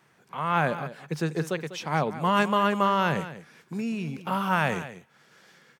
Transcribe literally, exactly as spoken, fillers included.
I, I it's, a, it's like a child. My, my, my. Me, I.